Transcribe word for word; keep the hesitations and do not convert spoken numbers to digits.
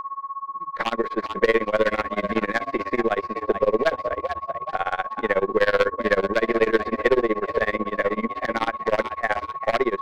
Congress is debating whether or not you need an F C C license to build a website. Uh, you know, where you know regulators in Italy were saying, you know, you cannot broadcast audio